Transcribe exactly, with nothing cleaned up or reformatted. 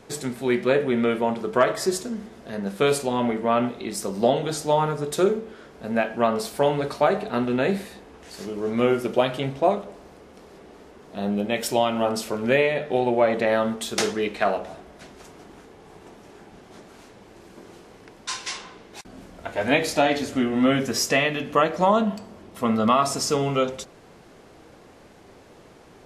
System fully bled, we move on to the brake system, and the first line we run is the longest line of the two, and that runs from the clake underneath. So we remove the blanking plug, and the next line runs from there all the way down to the rear caliper. Okay, the next stage is we remove the standard brake line from the master cylinder